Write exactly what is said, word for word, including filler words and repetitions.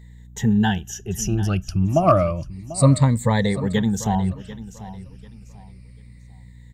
Tonight. It Tonight. seems like tomorrow, sometime Friday, sometime we're getting the song. Friday, we're getting the song.